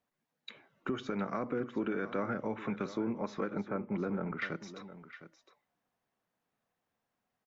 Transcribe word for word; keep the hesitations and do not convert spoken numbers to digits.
Durch seine Arbeit wurde er daher auch von Personen aus weit entfernten Ländern geschätzt.